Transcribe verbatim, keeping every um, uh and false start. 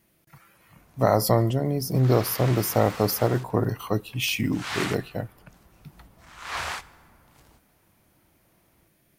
و از آنجا نیز این داستان به سرتاسر کره خاکی شیوع پیدا کرد.